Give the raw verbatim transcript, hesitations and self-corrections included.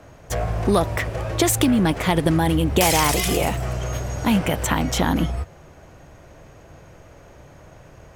Look, just give me my cut of the money and get out of here. I ain't got time, Johnny.